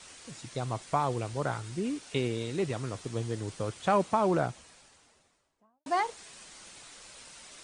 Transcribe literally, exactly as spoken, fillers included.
si chiama Paola Morandi e le diamo il nostro benvenuto. Ciao Paola! Ciao Robert!